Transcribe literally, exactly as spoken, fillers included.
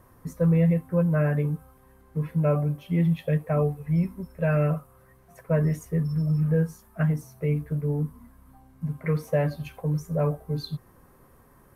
também a retornarem. No final do dia, a gente vai estar ao vivo para esclarecer dúvidas a respeito do, do processo de como se dá o curso.